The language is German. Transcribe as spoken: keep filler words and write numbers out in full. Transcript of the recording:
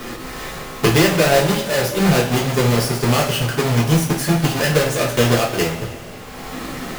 Wir werden daher nicht aus inhaltlichen, sondern aus systematischen Gründen die diesbezüglichen Änderungsanträge ablehnen.